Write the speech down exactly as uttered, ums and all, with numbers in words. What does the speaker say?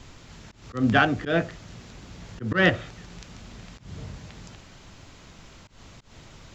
from Dunkirk to Brest.